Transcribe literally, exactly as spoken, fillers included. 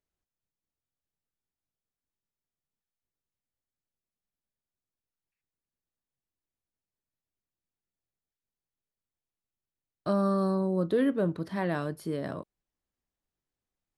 嗯，我对日本不太了解。